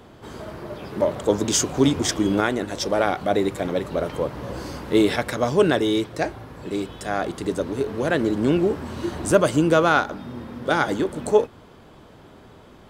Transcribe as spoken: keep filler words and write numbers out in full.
bo twavugisha ukuri ushika uyu mwanya ntaco barerekana bariko barakora eh hakabaho na leta leta itegeza guharanira inyungu z'abahinga bayo kuko